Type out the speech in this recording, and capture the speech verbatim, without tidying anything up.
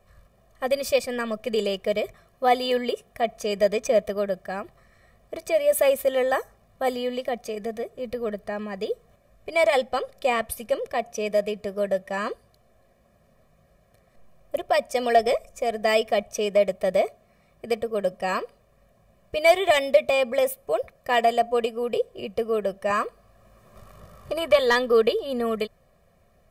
അതിനുശേഷം നമുക്കിതിലേക്കൊരു വലിയുള്ളി കട്ട് ചെയ്തത് ചേർത്ത് കൊടുക്കാം. ഒരു ചെറിയ സൈസിലുള്ള വലിയുള്ളി കട്ട് ചെയ്തത് ഇട്ട് കൊടുത്താൽ മതി. പിന്നെ ഒരല്പം ക്യാപ്സിക്കം കട്ട് ചെയ്തത് ഇട്ട് കൊടുക്കാം. ഒരു പച്ചമുളക് ചെറുതായി കട്ട് ചെയ്തെടുത്തത് ഇതിട്ട് കൊടുക്കാം. പിന്നെ ഒരു രണ്ട് ടേബിൾ സ്പൂൺ കടലപ്പൊടി കൂടി ഇട്ട് കൊടുക്കാം. ഇനി ഇതെല്ലാം കൂടി ഈ നൂഡിൽ